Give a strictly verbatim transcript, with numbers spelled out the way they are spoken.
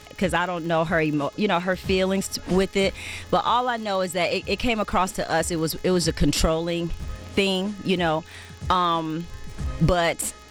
because I don't know her, emo- you know, her feelings with it. But all I know is that it, it came across to us. It was it was a controlling thing, you know. Um, but